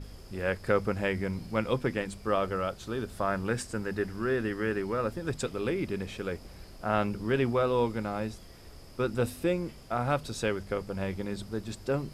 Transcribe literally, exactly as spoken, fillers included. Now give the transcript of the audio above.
Yeah, Copenhagen went up against Braga actually, the finalists, and they did really, really well. I think they took the lead initially and really well organised. But the thing I have to say with Copenhagen is they just don't